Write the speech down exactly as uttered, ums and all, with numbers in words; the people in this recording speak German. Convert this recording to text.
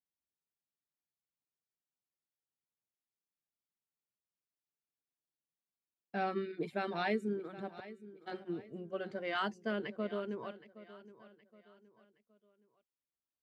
Ähm, ich war am Reisen und habe dann ein Volontariat da in Ecuador, in dem Ort.